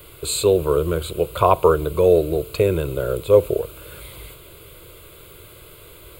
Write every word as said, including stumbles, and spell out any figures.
the silver, it makes a little copper and the gold, a little tin in there and so forth.